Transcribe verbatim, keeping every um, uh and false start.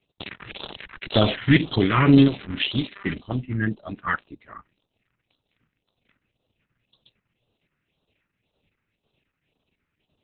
Das Südpolarmeer umschließt den Kontinent Antarktika.